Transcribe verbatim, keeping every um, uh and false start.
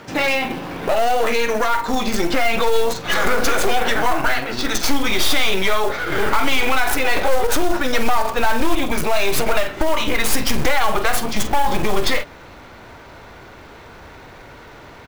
Man, bald head who rock coogies and Kangos just won't give up, man. This shit is truly a shame, yo. I mean, when I seen that gold tooth in your mouth, then I knew you was lame. So when that forty hit, it sit you down, but that's what you supposed to do with your